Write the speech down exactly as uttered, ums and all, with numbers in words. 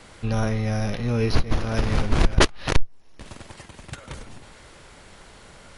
Naya, anyways, Naya,